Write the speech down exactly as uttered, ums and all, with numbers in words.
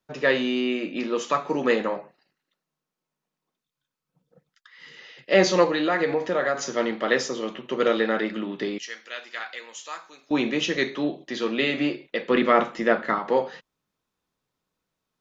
pratica i- i- lo stacco rumeno. E sono quelli là che molte ragazze fanno in palestra soprattutto per allenare i glutei, cioè in pratica è uno stacco in cui invece che tu ti sollevi e poi riparti da capo,